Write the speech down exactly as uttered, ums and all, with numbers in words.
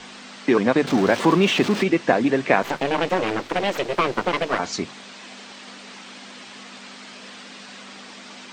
In apertura fornisce tutti i dettagli del caso e le regioni hanno tre mesi di tempo per adeguarsi.